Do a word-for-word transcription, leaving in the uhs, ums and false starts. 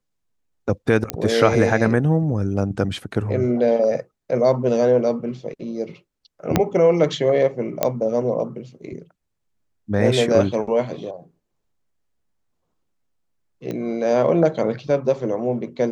طب تقدر تشرح لي حاجة منهم ولا انت مش فاكرهم؟ والأب الغني والأب الفقير. أنا ممكن أقول لك شوية في الأب الغني والأب الفقير، لأن ماشي، ده قولي. آخر واحد يعني. اللي هقول لك على الكتاب ده في العموم بيتكلم